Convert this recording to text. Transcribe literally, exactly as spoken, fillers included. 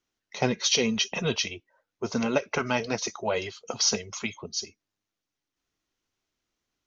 can exchange energy with an electromagnetic wave of same frequency.